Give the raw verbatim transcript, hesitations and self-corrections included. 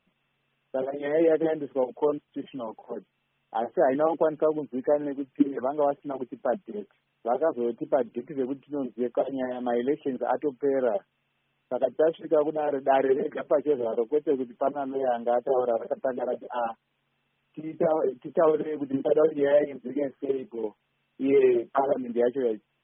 Saka nyaya yakaendeswa kuconstitutional court. Asi haina kukwanisa kunzivikanwa nekuti vanga vasina kutipa date. Vakazotipa date rekuti tinonzeka nyaya ma-elections atopera. Saka tasvika kuna dare rega pachezvaro kwete kuti pana loya anga ataura vakatanga rati a titaure kuti tada kuti nyaya inzike seiko iye parliament yacho